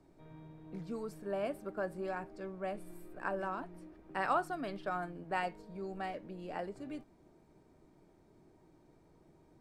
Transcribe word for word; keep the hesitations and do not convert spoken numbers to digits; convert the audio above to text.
useless because you have to rest a lot. I also mentioned that you might be a little bit